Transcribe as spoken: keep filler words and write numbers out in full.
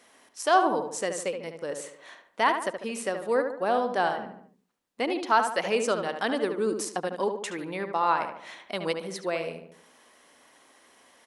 "So," says Saint Nicholas, "that's a piece of work well done." Then he tossed the hazelnut under the roots of an oak tree nearby and went his way.